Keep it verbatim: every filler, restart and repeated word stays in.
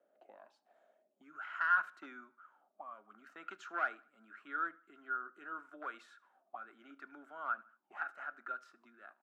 podcast. You have to, uh, when you think it's right and you hear it in your inner voice uh, that you need to move on, you have to have the guts to do that.